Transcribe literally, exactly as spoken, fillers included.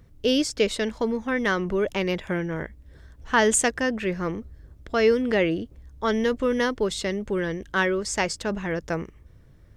এই ষ্টেচনসমূহৰ নামবোৰ এনেধৰণৰ ফালসাকা গৃহম, পয়োনগাৰী, অন্নপূৰ্ণা পোষণ পূৰণ আৰু স্বাস্থ্য ভাৰতম।